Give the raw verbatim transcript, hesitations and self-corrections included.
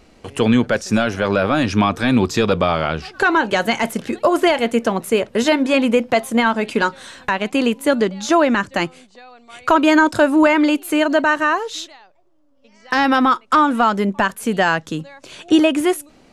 Retourner au patinage vers l'avant et je m'entraîne au tir de barrage. Comment le gardien a-t-il pu oser arrêter ton tir? J'aime bien l'idée de patiner en reculant. Arrêter les tirs de Joe et Martin. Combien d'entre vous aiment les tirs de barrage? Un moment enlevant d'une partie de hockey. Il existe